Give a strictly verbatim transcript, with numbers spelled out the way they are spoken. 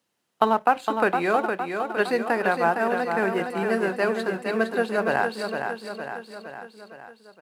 A la part superior presenta gravada una creu llatina de deu centímetres de braç.